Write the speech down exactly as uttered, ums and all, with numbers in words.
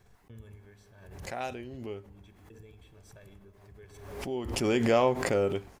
no aniversário. Caramba! De presente na saída do aniversário. Pô, que legal, cara.